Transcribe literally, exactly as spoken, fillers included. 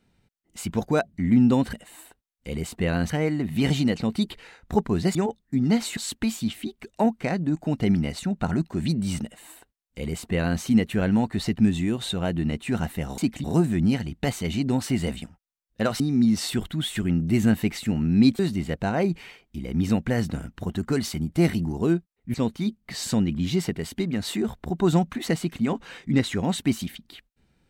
C'est pourquoi l'une d'entre elles, Esperance Virgin Atlantic, propose une assurance spécifique en cas de contamination par le covid dix-neuf. Elle espère ainsi naturellement que cette mesure sera de nature à faire revenir les passagers dans ces avions. Alors, s'il mise surtout sur une désinfection méthodique des appareils et la mise en place d'un protocole sanitaire rigoureux, Atlantic, sans négliger cet aspect bien sûr, propose en plus à ses clients une assurance spécifique.